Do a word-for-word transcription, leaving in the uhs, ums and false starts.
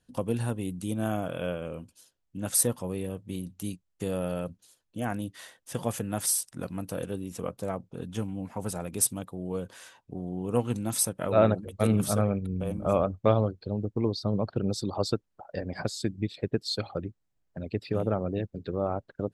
مقابلها بيدينا آه، نفسية قوية، بيديك آه، يعني ثقة في النفس لما انت اوريدي تبقى بتلعب جيم ومحافظ على جسمك و... وراغب نفسك لا انا او مدي كمان انا لنفسك. من فاهم؟ اه انا فاهمك الكلام ده كله، بس انا من اكتر الناس اللي حصلت يعني حسيت بيه في حته الصحه دي. انا جيت في بعد العمليه كنت بقى قعدت ثلاث